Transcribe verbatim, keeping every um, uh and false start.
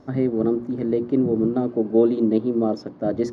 है वो रमती है, लेकिन वो मुन्ना को गोली नहीं मार सकता। जिस